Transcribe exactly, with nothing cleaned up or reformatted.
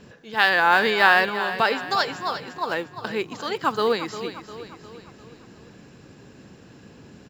Yeah, yeah, I mean, yeah, I know, but it's not, it's not, it's not like okay, it's only comfortable when you sleep.